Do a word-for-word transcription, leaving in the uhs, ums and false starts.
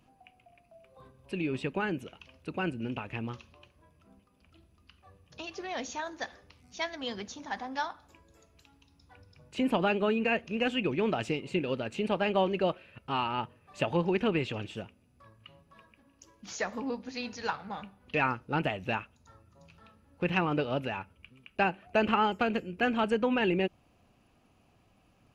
这里有些罐子，这罐子能打开吗？哎，这边有箱子，箱子里面有个青草蛋糕。青草蛋糕应该应该是有用的，先先留着。青草蛋糕那个啊，小灰灰特别喜欢吃。小灰灰不是一只狼吗？对啊，狼崽子呀、啊，灰太狼的儿子呀、啊。但但他但他但他在动漫里面。